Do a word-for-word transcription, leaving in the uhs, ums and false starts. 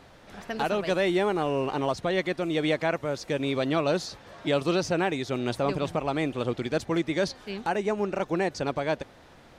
Ara el que dèiem, en l'espai aquest on hi havia carpes que ni banyoles i els dos escenaris on estaven fent els parlaments, les autoritats polítiques, ara hi ha un raconet, s'han apagat.